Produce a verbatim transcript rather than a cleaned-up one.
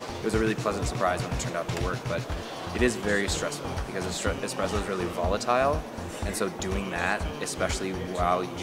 It was a really pleasant surprise when it turned out to work, but it is very stressful because espresso is really volatile, and so doing that, especially while you